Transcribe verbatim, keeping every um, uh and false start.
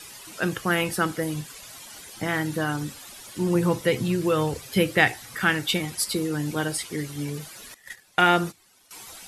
and playing something. And um, we hope that you will take that kind of chance too and let us hear you. Um,